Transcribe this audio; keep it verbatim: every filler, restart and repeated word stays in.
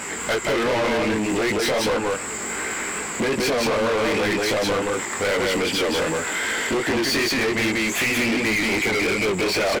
I put it on in late summer, midsummer, early late summer, that was midsummer. Looking to see if maybe feeding the diesel can get a little bit out.